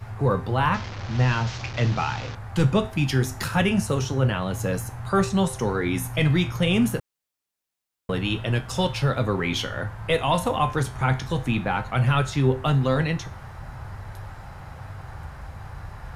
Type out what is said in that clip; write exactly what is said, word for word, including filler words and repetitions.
who are Black, masked, and bi. The book features cutting social analysis, personal stories, and reclaims and a culture of erasure. It also offers practical feedback on how to unlearn and